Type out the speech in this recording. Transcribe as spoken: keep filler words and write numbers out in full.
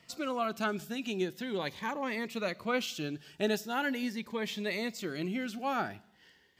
I spent a lot of time thinking it through, like, how do I answer that question? And it's not an easy question to answer, and here's why.